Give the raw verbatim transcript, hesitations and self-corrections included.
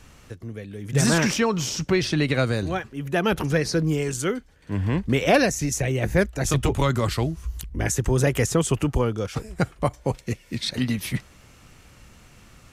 cette nouvelle-là. Évidemment, discussion du souper chez les Gravel. Oui, évidemment, elle trouvait ça niaiseux. Mm-hmm. Mais elle, elle, ça y a fait... Surtout pour, pour un gars chauve. Ben, elle s'est posé la question, surtout pour un gars chauve. Oui, je l'ai vu.